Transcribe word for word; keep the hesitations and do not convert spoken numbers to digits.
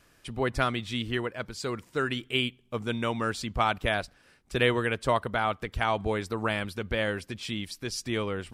It's your boy Tommy G here with episode thirty-eight of the No Mercy podcast. Today we're going to talk about the Cowboys, the Rams, the Bears, the Chiefs, the Steelers.